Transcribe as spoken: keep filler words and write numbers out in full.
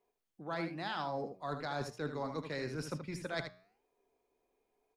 right now are guys that they're going, okay, is this a piece that I